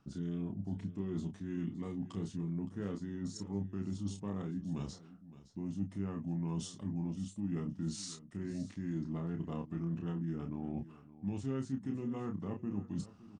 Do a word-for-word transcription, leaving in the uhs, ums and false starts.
Hace un poquito de eso, que la educación lo que hace es romper esos paradigmas. Todo eso que algunos, algunos estudiantes creen que es la verdad, pero en realidad no, no se va a decir que no es la verdad, pero pues